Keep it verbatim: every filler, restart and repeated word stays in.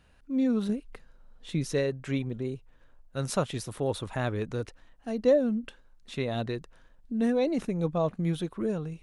"Music," she said dreamily, and such is the force of habit that I don't, she added, know anything about music really.